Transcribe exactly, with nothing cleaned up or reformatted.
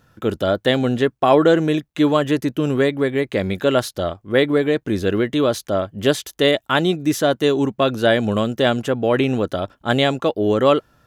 करता तें म्हणजे पावडर मिल्क किंवा जें तितून वेगवेगळे कॅमिकल आसता, वेगवेगळे प्रिजर्वेटिव्ह आसता जस्ट ते आनीक दिसा ते उरपाक जाय म्हणोन तें आमच्या बॉडीन वता आनी आमकां ओवरऑल